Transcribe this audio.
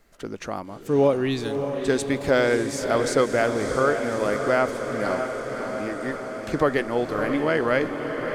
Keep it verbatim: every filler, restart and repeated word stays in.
after the trauma. For what reason? Just because I was so badly hurt, and they're like, well, you know, you're, you're, people are getting older anyway, right?